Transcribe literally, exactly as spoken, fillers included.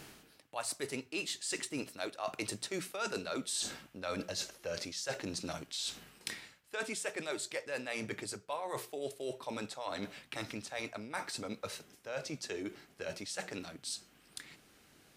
by splitting each sixteenth note up into two further notes known as thirty-second notes. thirty-second notes get their name because a bar of four four common time can contain a maximum of thirty-two thirty-second notes.